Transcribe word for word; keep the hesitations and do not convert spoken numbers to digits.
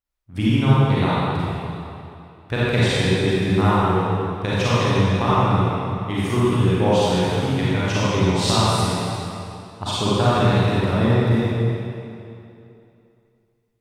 Vino e latte. Perché siete designando per ciò che non fame il frutto delle vostre fatiche per ciò che non sazi? Ascoltatemi attentamente